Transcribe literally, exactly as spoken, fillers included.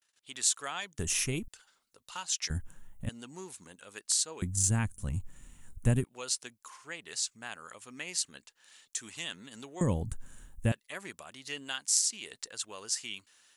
He described the shape, the posture, and the movement of it so exactly that it was the greatest matter of amazement to him in the world that everybody did not see it as well as he.